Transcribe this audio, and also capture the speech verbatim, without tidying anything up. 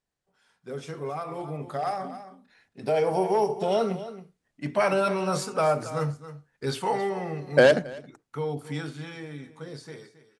Daí eu chego lá, alugo um carro, e daí eu vou voltando e parando nas cidades, né? Esse foi um, um jeito É? que eu fiz de conhecer.